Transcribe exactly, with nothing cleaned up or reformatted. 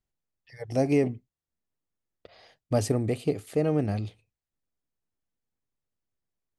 De verdad que va a ser un viaje fenomenal.